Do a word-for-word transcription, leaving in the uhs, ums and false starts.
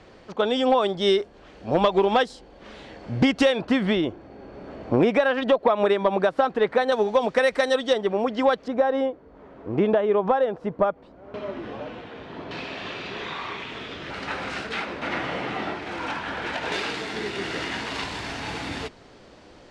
n'iyi nkongi mu maguru mashya. B T N T V mu igaraje ryo kwa Muremba mu gasantere ka Nyabugogo mu karere ka Nyarugenge mu mujyi wa Kigali. Ndindahiro Valence Papi.